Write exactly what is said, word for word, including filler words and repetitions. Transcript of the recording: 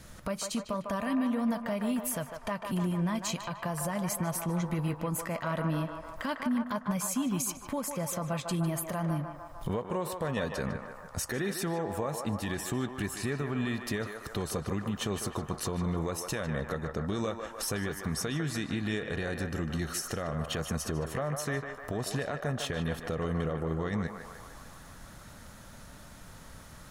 Почти полтора миллиона корейцев так или иначе оказались на службе в японской армии. Как к ним относились после освобождения страны? Вопрос понятен. Скорее всего, вас интересует, преследовали ли тех, кто сотрудничал с оккупационными властями, как это было в Советском Союзе или ряде других стран, в частности во Франции, после окончания Второй мировой войны.